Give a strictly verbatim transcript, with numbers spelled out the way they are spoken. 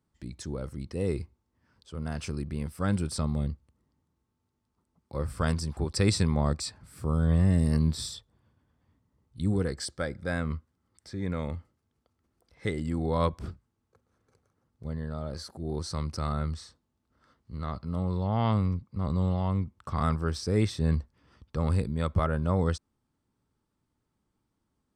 speak to every day. So naturally being friends with someone, or friends in quotation marks, friends, you would expect them to, you know, hit you up when you're not at school sometimes. Not no long, not no long conversation. Don't hit me up out of nowhere.